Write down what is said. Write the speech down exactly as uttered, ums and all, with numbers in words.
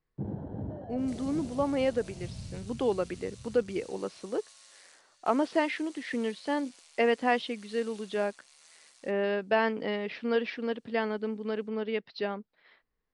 umduğunu bulamayabilirsin. Bu da olabilir. Bu da bir olasılık. Ama sen şunu düşünürsen, evet her şey güzel olacak. Ee, ben e, şunları şunları planladım, bunları bunları yapacağım.